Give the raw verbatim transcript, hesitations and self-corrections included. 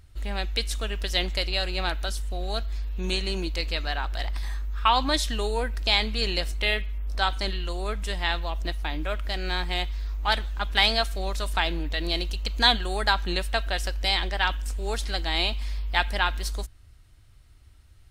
फिर हमें पिच को रिप्रेजेंट करिए और ये हमारे पास फोर मिलीमीटर के बराबर है। How much load can be lifted, तो आपने लोड जो है वो आपने फाइंड आउट करना है और applying a force of five Newton, यानी कि कितना लोड आप लिफ्ट अप कर सकते हैं अगर आप फोर्स लगाएं या फिर आप इसको